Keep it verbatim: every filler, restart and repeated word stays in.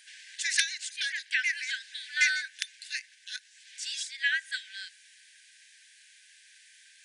最上一出来就变脸，变脸动快啊！及时拉走了。